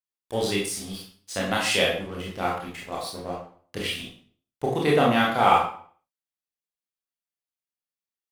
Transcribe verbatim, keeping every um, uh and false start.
pozicích se naše důležitá klíčová slova drží. Pokud je tam nějaká